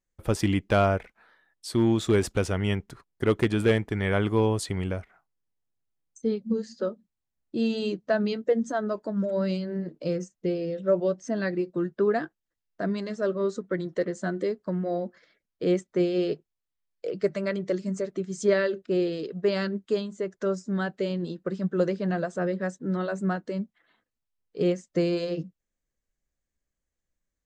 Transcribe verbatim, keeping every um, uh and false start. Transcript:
facilitar su, su desplazamiento. Creo que ellos deben tener algo similar. Sí, justo. Y también pensando como en este robots en la agricultura, también es algo súper interesante como este eh, que tengan inteligencia artificial, que vean qué insectos maten y, por ejemplo, dejen a las abejas, no las maten. Este,